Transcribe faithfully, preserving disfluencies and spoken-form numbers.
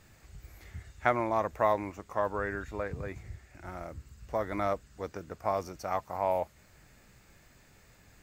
Having a lot of problems with carburetors lately, uh, plugging up with the deposits alcohol.